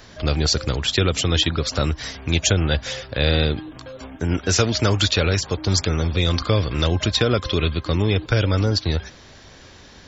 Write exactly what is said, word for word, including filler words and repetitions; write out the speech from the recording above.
Na wniosek nauczyciela przenosi go w stan nieczynny. Zawód nauczyciela jest pod tym względem wyjątkowym. Nauczyciela, który wykonuje permanentnie